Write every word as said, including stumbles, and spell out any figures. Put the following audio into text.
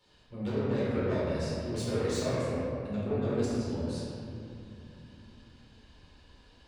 When Bill May heard about this, he was very sorry for him, and the poor boy missed his looks.